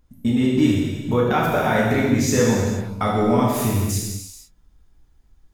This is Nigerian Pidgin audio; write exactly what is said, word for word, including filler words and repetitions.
in a day, but after I drink the seventh, I go wan faint.